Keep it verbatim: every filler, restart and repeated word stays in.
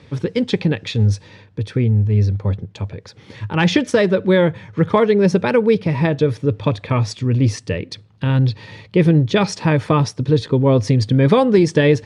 of the interconnections between these important topics. And I should say that we're recording this about a week ahead of the podcast release date. And given just how fast the political world seems to move on these days,